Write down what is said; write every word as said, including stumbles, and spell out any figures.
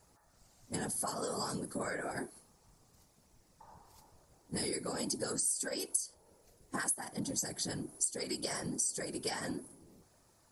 Gonna follow along the corridor. Now you're going to go straight past that intersection. Straight again, straight again.